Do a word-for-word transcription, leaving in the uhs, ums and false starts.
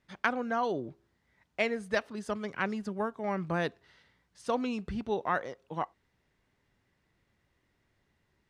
I don't know. And it's definitely something I need to work on, but so many people are, are